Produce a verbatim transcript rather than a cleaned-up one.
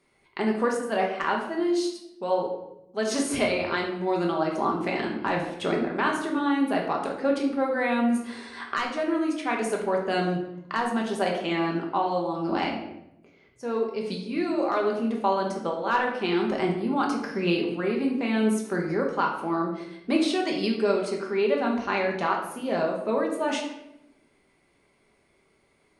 And the courses that I have finished, well, let's just say I'm more than a lifelong fan. I've joined their masterminds, I've bought their coaching programs. I generally try to support them as much as I can all along the way. So if you are looking to fall into the latter camp and you want to create raving fans for your platform, make sure that you go to creativeempire.co forward slash